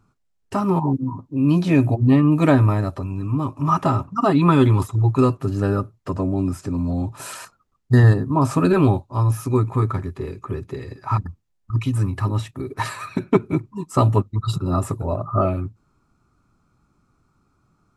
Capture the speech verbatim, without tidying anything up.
たのにじゅうごねんぐらい前だったんで、まあ、まだ、まだ今よりも素朴だった時代だったと思うんですけども、で、まあ、それでも、あの、すごい声かけてくれて、はい。飽きずに楽しく散歩できましたね、あそこは。はい。